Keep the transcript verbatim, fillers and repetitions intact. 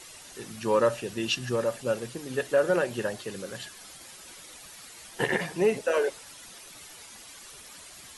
coğrafya, değişik coğrafyalardaki milletlerden giren kelimeler. Neyse abi.